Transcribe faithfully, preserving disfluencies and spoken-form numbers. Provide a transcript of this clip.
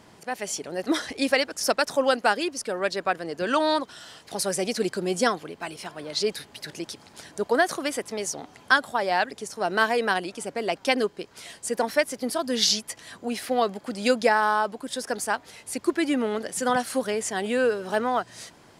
C'est pas facile, honnêtement. Il fallait pas que ce soit pas trop loin de Paris, puisque Roger Part venait de Londres, François-Xavier, tous les comédiens, on voulait pas les faire voyager, tout, puis toute l'équipe. Donc on a trouvé cette maison incroyable qui se trouve à Mareil-Marly, qui s'appelle la Canopée. C'est en fait, c'est une sorte de gîte où ils font beaucoup de yoga, beaucoup de choses comme ça. C'est coupé du monde, c'est dans la forêt, c'est un lieu vraiment